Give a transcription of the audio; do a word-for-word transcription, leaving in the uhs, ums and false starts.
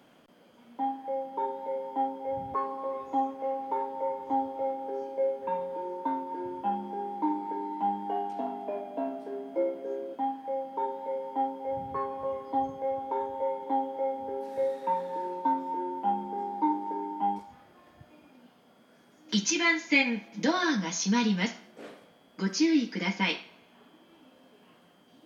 いちばん線ドアが閉まります。ご注意ください。